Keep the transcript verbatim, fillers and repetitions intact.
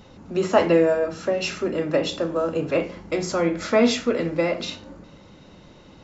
beside the fresh fruit and vegetable eh veg eh sorry fresh fruit and veg